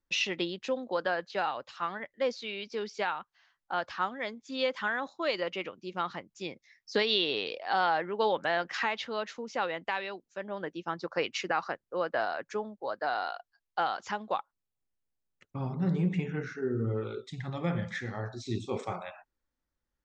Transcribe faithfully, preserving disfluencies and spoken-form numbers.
是离中国的叫唐人，类似于就像呃唐人街、唐人会的这种地方很近，所以呃如果我们开车出校园大约五分钟的地方，就可以吃到很多的中国的呃餐馆。哦，那您平时是经常在外面吃，还是自己做饭的呀？